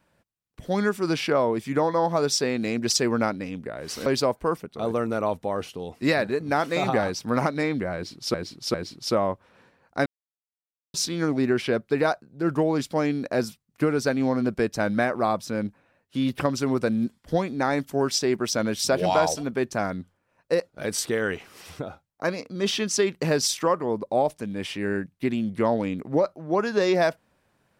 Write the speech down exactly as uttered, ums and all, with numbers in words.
Pointer for the show. If you don't know how to say a name, just say we're not named guys. It plays off perfect. I learned that off Barstool. Yeah, not named guys. We're not named guys. So, so, so I senior leadership. They got their goalie's playing as good as anyone in the Big Ten. Matt Robson. He comes in with a point nine four save percentage, second wow. best in the Big Ten. It, That's scary. I mean, Michigan State has struggled often this year getting going. What what do they have?